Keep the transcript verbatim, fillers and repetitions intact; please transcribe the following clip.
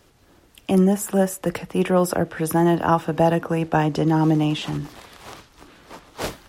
In this list, the cathedrals are presented alphabetically by denomination.